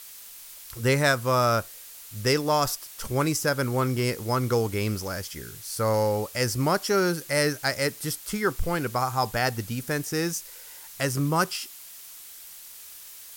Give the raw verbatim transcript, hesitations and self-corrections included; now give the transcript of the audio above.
they have uh, they lost twenty-seven one game one goal games last year. So as much as as I just to your point about how bad the defense is, as much